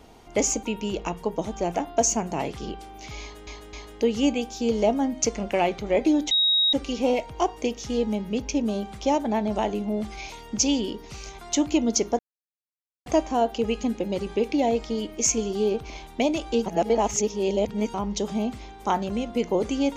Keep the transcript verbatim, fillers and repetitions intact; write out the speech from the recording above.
Recipe भी आपको बहुत ज़्यादा पसंद आएगी। तो ये देखिए लेमन चिकन कढ़ाई तो रेडी हो चुकी है। अब देखिए मैं मीठे में क्या बनाने वाली हूँ जी। चूँकि मुझे पता था कि वीकेंड पे मेरी बेटी आएगी, इसीलिए मैंने एक गिलास से लेमन आम जो हैं पानी में भिगो दिए